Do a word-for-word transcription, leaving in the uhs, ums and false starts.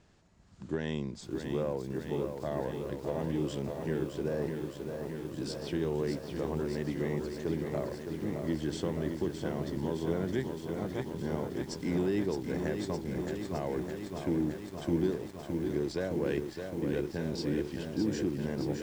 grains as well in your bullet power. Like what I'm using here today is three oh eight to one hundred eighty grains of killing power. It gives you so many foot pounds of muzzle energy. You know, it's illegal to have something that's powered too too little, because that way you got a tendency, if you do shoot an animal